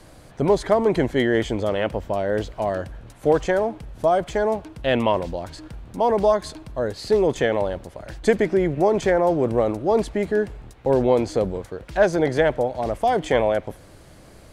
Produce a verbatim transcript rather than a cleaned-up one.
The most common configurations on amplifiers are four channel, five channel, and monoblocks. Monoblocks are a single channel amplifier. Typically, one channel would run one speaker or one subwoofer. As an example, on a five channel amplifier,